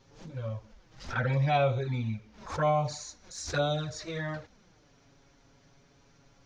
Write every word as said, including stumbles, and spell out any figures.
you know, I don't have any cross studs here.